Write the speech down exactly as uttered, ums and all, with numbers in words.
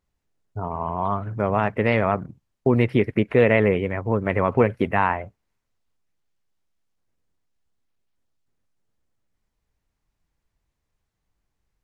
อ๋อแบบว่าจะได้แบบว่าพูด native speaker ได้เลยใช่ไหมพูดหมายถึงว่าพูดอังกฤษได้